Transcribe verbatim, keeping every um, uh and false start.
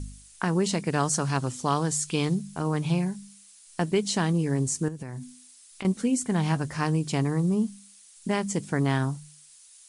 I wish I could also have a flawless skin, oh and hair? A bit shinier and smoother. And please can I have a Kylie Jenner in me? That's it for now.